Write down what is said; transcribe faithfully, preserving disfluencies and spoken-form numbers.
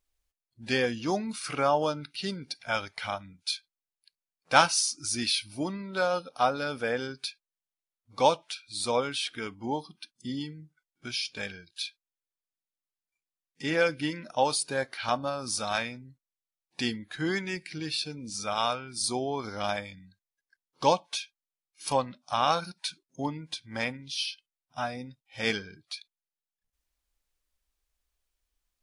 der Jungfrauen Kind erkannt, dass sich Wunder alle Welt Gott solch Geburt ihm bestellt. Er ging aus der Kammer sein, dem königlichen Saal so rein, Gott von Art und Mensch ein Held.